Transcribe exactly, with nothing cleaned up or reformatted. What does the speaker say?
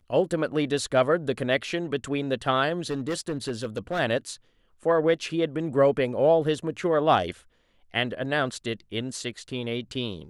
ultimately discovered the connection between the times and distances of the planets, for which he had been groping all his mature life, and announced it in sixteen eighteen.